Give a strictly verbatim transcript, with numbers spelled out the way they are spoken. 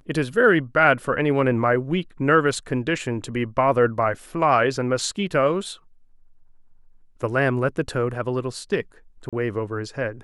It is very bad for anyone in my weak, nervous condition to be bothered by flies and mosquitoes." The lamb let the toad have a little stick to wave over his head.